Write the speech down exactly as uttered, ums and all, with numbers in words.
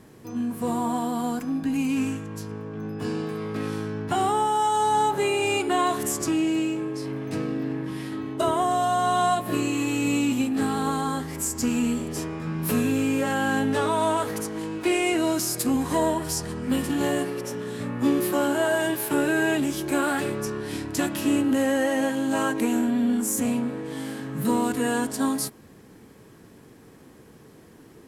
worden blied. O, wie nachtstid, o, wie nachtstid, wie eine Nacht, biust du hochs mit Licht und voll Fröhlichkeit, der Kinder lagen sing, wurde uns